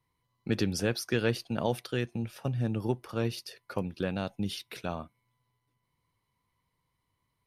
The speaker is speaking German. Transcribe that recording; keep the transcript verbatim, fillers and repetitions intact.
Mit dem selbstgerechten Auftreten von Herrn Rupprecht kommt Lennart nicht klar.